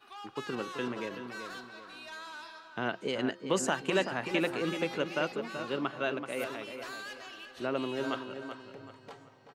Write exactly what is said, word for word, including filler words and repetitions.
من كتر ما الفيلم جامد. آه إيه بص هحكي لك هحكي لك ايه الفكره بتاعته من غير ما احرق لك اي حاجه. لا لا من غير ما احرق.